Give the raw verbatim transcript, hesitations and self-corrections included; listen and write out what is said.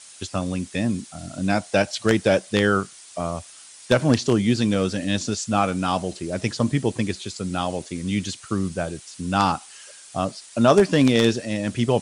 just on LinkedIn. Uh, and that that's great that they're uh, definitely still using those, and it's just not a novelty. I think some people think it's just a novelty, and you just proved that it's not. Uh, another thing is, and people